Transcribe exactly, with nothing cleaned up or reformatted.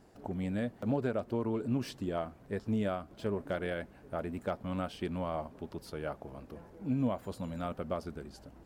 cu mine. Moderatorul nu știa etnia celor care a ridicat mâna și nu a putut să ia cuvântul. Nu a fost nominal pe bază de listă.